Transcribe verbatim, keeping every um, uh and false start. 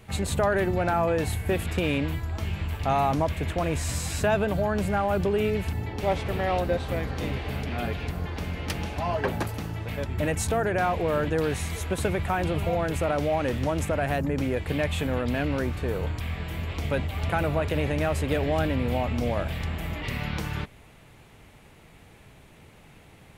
It started when I was fifteen. Uh, I'm up to twenty-seven horns now, I believe. Western Maryland S fifteen. Nice. Oh, yeah. And it started out where there was specific kinds of horns that I wanted, ones that I had maybe a connection or a memory to. But kind of like anything else, you get one and you want more.